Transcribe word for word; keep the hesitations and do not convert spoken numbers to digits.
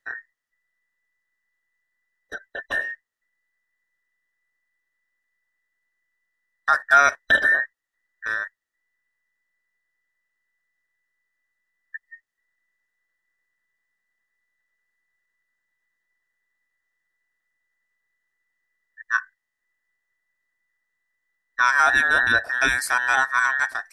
Daha önemli insanlara falan da